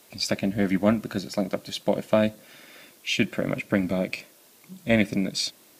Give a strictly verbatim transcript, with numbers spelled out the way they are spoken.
You can stick in whoever you want because it's linked up to Spotify. Should pretty much bring back anything that's